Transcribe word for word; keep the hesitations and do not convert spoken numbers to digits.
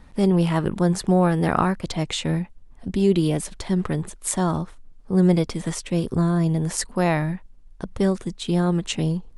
Then we have it once more in their architecture, a beauty as of temperance itself, limited to the straight line and the square, a built geometry,